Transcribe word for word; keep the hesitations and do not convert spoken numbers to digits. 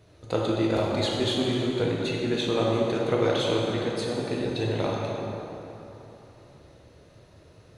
Dato dei dati spesso risulta leggibile solamente attraverso l'applicazione che li ha generati.